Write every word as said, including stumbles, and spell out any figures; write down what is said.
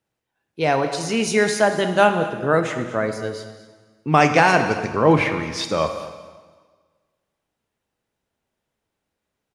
Yeah, which is easier said than done with the grocery prices. My God, with the grocery stuff.